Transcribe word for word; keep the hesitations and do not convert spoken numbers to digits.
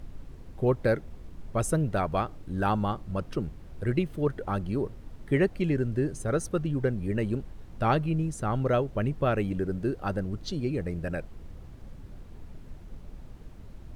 Quarter, பசங் தாவா, லாமா மற்றும் ரிடிஃபோர்ட் ஆகியோர் கிழக்கிலிருந்து சரஸ்வதியுடன் இணையும் தாகினி சாம்ராவ் பனிப்பாறையிலிருந்து அதன் உச்சியை அடைந்தனர்.